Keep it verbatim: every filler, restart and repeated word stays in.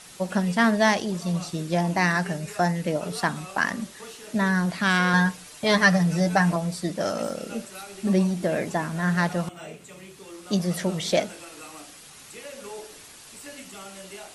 我可能像在疫情期间，大家可能分流上班，那他因为他可能是办公室的 leader 这样，那他就会一直出现。